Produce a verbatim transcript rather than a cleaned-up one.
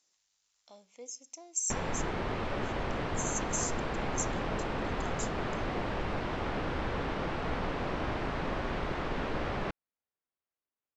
A visitor says more than six students enter the classroom.